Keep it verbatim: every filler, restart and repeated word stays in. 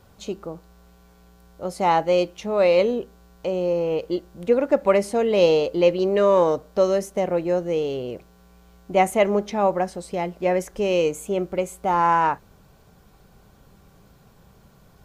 chico. O sea, de hecho él, eh, yo creo que por eso le, le vino todo este rollo de, de hacer mucha obra social. Ya ves que siempre está